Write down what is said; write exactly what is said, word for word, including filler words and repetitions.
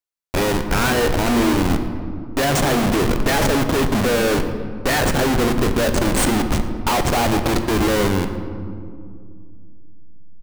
And I, I mean, that's how you do it. That's how you take the bird. That's how you're going to put that to the seats outside of this good lane.